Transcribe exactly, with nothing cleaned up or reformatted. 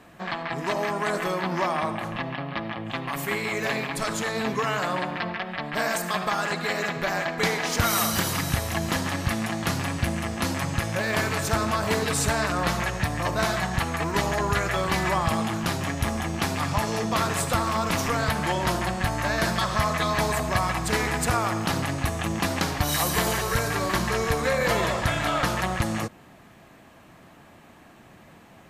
The rhythm rock, my feet ain't touching ground. Ask my body, get a back, big shout. Every time I hear the sound of that raw rhythm rock, my whole body starts to tremble and my heart goes rock, tick tock. I roll rhythm boogie.